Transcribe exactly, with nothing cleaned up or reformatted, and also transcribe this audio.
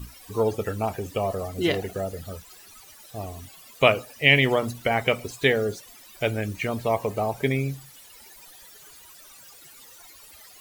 girls that are not his daughter on his yeah. way to grabbing her. Um, but Annie runs back up the stairs and then jumps off a balcony.